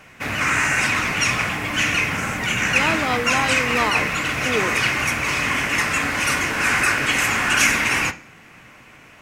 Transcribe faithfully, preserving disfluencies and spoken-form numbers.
Ла-ла-ла-ла.